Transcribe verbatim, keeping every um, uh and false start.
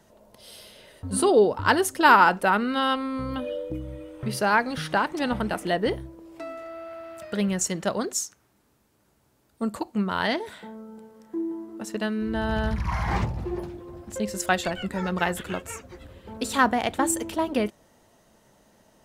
So, alles klar. Dann, ähm, würde ich sagen, starten wir noch in das Level. Bringen es hinter uns. Und gucken mal, was wir dann äh, als nächstes freischalten können beim Reiseklotz. Ich habe etwas Kleingeld.